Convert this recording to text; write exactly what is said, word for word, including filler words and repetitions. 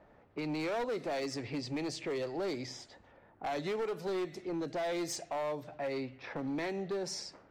In the early days of his ministry at least, uh, you would have lived in the days of a tremendous